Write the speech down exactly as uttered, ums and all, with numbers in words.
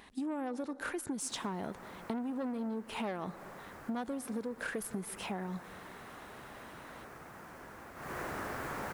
You are a little Christmas child, and we will name you Carol, Mother's little Christmas Carol.